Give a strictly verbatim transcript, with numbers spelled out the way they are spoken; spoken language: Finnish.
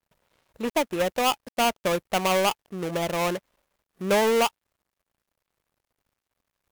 Lisätietoa saat soittamalla numeroon nolla